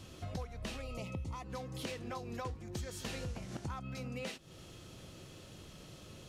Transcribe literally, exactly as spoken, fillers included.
or you're greening. I don't care, no, no, you just feeling. I've been there.